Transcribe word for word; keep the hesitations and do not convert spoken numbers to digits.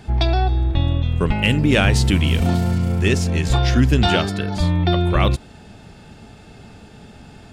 From N B I Studios, this is Truth and Justice, a crowd